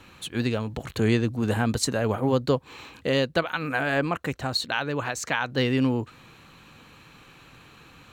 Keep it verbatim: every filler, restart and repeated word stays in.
sacuudiga ama boqortooyada guud ahaanba sida ay wax u wado dabcan markay taas dhacday waxa iska cadeeyay inuu